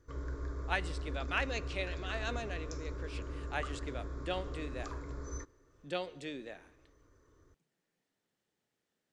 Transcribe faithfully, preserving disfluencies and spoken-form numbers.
I just give up. I might, can't, I might not even be a Christian. I just give up. Don't do that. Don't do that.